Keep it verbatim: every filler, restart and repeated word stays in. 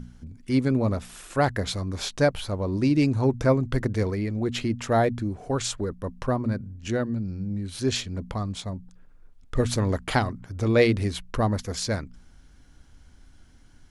even won a fracas on the steps of a leading hotel in Piccadilly in which he tried to horsewhip a prominent German musician upon some personal account, delayed his promised ascent.